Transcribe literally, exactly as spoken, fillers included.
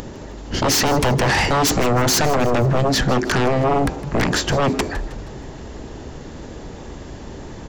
He said that the haze may worsen when the winds will come next week.